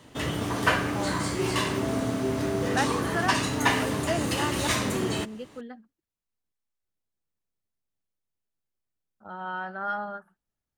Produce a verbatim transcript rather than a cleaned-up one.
بعدين الصراحة قدام يعني ياخد الانجيل كلها. خلاص.